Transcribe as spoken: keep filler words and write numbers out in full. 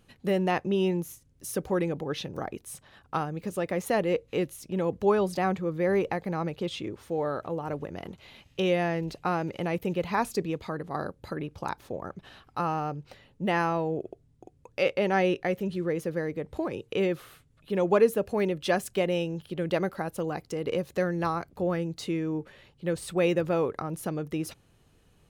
then that means supporting abortion rights. Um, because like I said, it, it's, you know, it boils down to a very economic issue for a lot of women. And um, and I think it has to be a part of our party platform. Um, now, and I, I think you raise a very good point. If, you know, what is the point of just getting, you know, Democrats elected if they're not going to, you know, sway the vote on some of these